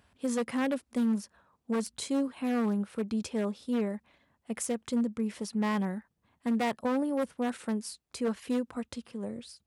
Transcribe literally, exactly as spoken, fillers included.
His account of things was too harrowing for detail here, except in the briefest manner, and that only with reference to a few particulars.